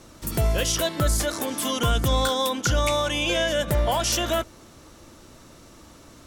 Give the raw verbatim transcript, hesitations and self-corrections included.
عشقت مثل خون تو رگام جاریه عاشقت